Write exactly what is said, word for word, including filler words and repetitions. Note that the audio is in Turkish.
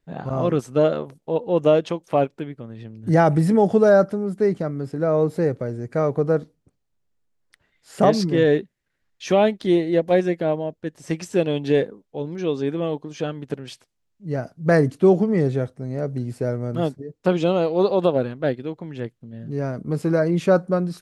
Ya Vallahi. orası da o, o da çok farklı bir konu şimdi. Ya bizim okul hayatımızdayken mesela olsa yapay zeka o kadar sanmıyorum. Keşke şu anki yapay zeka muhabbeti sekiz sene önce olmuş olsaydı ben okulu şu an bitirmiştim. Ya belki de okumayacaktın ya bilgisayar Ha, mühendisliği. tabii canım o, o da var yani. Belki de okumayacaktım yani. Ya mesela inşaat mühendisliği